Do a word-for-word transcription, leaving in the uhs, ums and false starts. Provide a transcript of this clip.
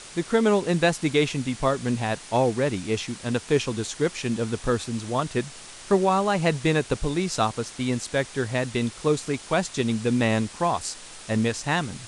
The Criminal Investigation Department had already issued an official description of the persons wanted, for while I had been at the police office, the inspector had been closely questioning the man Cross and Miss Hammond.